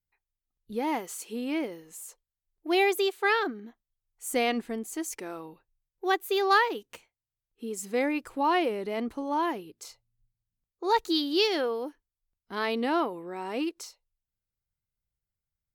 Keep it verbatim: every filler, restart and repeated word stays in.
Yes, he is. Where's he from? San Francisco. What's he like? He's very quiet and polite. Lucky you. I know, right?